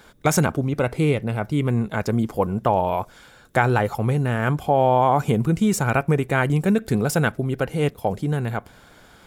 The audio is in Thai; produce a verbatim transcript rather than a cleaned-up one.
ลักษณะภูมิประเทศนะครับที่มันอาจจะมีผลต่อการไหลของแม่น้ำพอเห็นพื้นที่สหรัฐอเมริกายิงก็นึกถึงลักษณะภูมิประเทศของที่นั่นนะครับ